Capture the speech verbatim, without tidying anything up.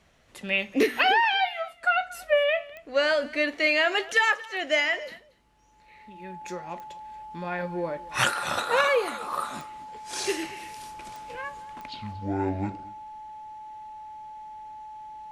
To me. Ah, you've cocked me! Well, good thing I'm a doctor then. You dropped my word. Oh, yeah.